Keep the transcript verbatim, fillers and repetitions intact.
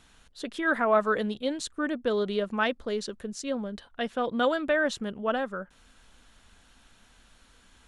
Secure, however, in the inscrutability of my place of concealment, I felt no embarrassment whatever.